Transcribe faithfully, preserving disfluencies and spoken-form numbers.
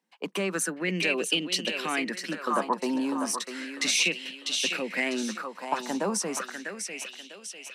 It gave us a window us into a window the kind into of people that were being used to ship the cocaine. Back in those days.